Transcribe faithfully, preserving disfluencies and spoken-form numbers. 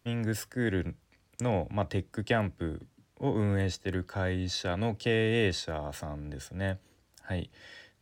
ミングスクールの、まあ、テックキャンプを運営している会社の経営者さんですね。はい。